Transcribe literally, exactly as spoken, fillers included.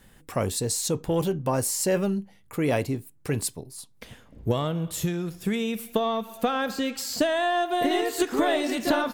process supported by seven creative principles. One, two, three, four, five, six, seven. It's a crazy time.